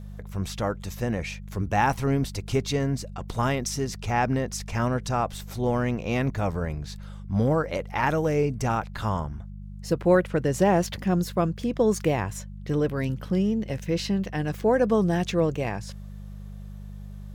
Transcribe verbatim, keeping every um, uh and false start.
from start to finish. From bathrooms to kitchens, appliances, cabinets, countertops, flooring, and coverings. More at Adelaide dot com. Support for The Zest comes from Peoples Gas, delivering clean, efficient, and affordable natural gas.